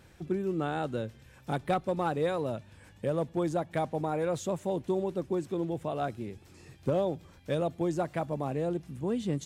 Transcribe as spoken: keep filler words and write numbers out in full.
cumprindo nada. A capa amarela, ela pôs a capa amarela, só faltou uma outra coisa que eu não vou falar aqui. Então, ela pôs a capa amarela e, oi gente,